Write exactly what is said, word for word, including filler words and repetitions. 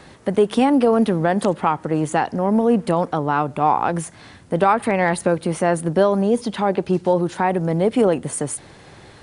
but they can go into rental properties that normally don't allow dogs. The dog trainer I spoke to says the bill needs to target people who try to manipulate the system.